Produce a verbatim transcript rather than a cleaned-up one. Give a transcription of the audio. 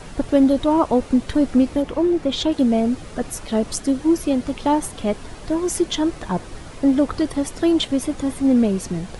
But when the door opened to admit not only the Shaggy Man, but Scraps, the Woozy and the Glass Cat, Dorothy jumped up and looked at her strange visitors in amazement.